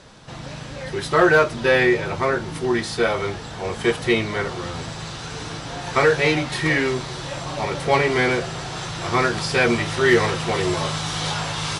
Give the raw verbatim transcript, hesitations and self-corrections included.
So we started out today at one hundred forty-seven on a fifteen minute run, one hundred eighty-two on a twenty minute, one hundred seventy-three on a twenty minute.